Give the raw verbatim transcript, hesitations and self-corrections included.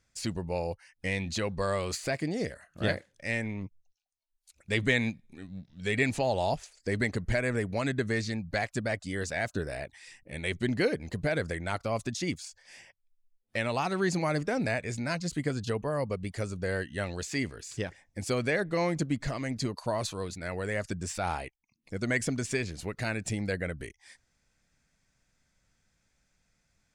Super Bowl in Joe Burrow's second year, right? Yeah. And they've been, they didn't fall off. They've been competitive. They won a division back-to-back years after that, and they've been good and competitive. They knocked off the Chiefs. And a lot of the reason why they've done that is not just because of Joe Burrow, but because of their young receivers. Yeah. And so they're going to be coming to a crossroads now where they have to decide. They have to make some decisions, what kind of team they're going to be.